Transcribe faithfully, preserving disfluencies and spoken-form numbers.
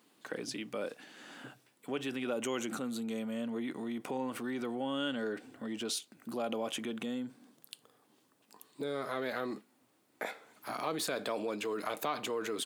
crazy. But what did you think of that Georgia Clemson game, man? Were you were you pulling for either one, or were you just glad to watch a good game? No, I mean I'm obviously I don't want Georgia. I thought Georgia was